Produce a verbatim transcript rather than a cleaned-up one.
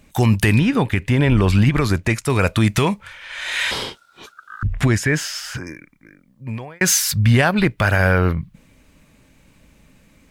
contenido que tienen los libros de texto gratuito, pues es no es viable para